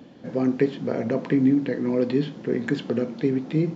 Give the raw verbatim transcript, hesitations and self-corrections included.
advantage by adopting new technologies to increase productivity